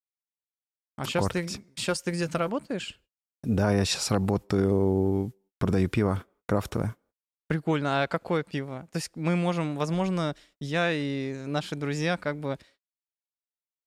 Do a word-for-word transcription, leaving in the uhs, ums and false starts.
А сейчас ты, сейчас ты где-то работаешь? Да, я сейчас работаю, продаю пиво крафтовое. Прикольно. А какое пиво? То есть мы можем, возможно, я и наши друзья как бы